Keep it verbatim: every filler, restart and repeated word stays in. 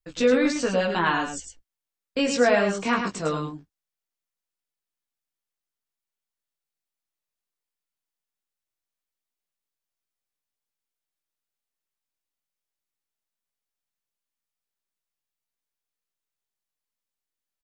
of Jerusalem as Israel's capital.